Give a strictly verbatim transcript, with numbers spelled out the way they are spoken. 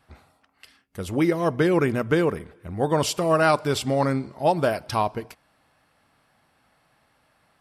because we are building a building, and we're going to start out this morning on that topic.